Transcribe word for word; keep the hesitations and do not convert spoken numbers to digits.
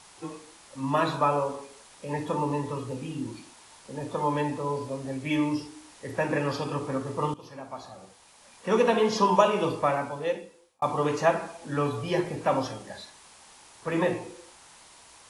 más valor en estos momentos de virus, en estos momentos donde el virus está entre nosotros, pero que pronto será pasado. Creo que también son válidos para poder aprovechar los días que estamos en casa. Primero,